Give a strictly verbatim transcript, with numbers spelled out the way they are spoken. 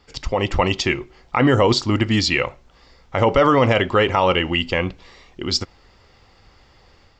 twenty twenty-two. I'm your host, Lou DeVizio. I hope everyone had a great holiday weekend. It was the